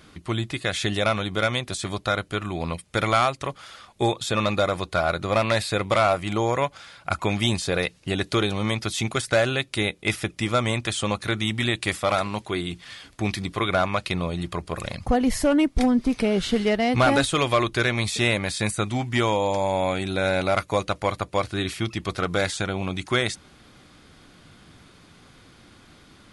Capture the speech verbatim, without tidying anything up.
I politici sceglieranno liberamente se votare per l'uno, per l'altro o se non andare a votare. Dovranno essere bravi loro a convincere gli elettori del Movimento cinque Stelle che effettivamente sono credibili e che faranno quei punti di programma che noi gli proporremo. Quali sono i punti che sceglierete? Ma adesso lo valuteremo insieme. Senza dubbio il, la raccolta porta a porta dei rifiuti potrebbe essere uno di questi.